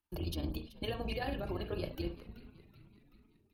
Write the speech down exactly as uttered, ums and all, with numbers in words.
intelligenti nell'ammobiliare il vagone proiettile.